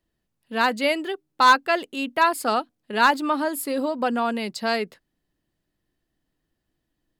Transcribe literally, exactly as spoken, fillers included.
राजेन्द्र पाकल ईंटासँ राजमहल सेहो बनौने छथि।